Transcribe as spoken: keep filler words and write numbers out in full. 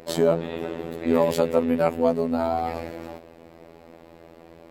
Y vamos a terminar jugando una